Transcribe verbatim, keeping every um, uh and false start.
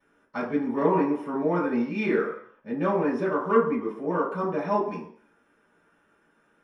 I've been groaning for more than a year, and no one has ever heard me before or come to help me.